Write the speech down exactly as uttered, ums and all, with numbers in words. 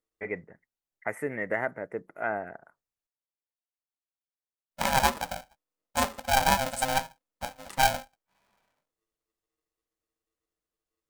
جدا. حاسس ان دهب هتبقى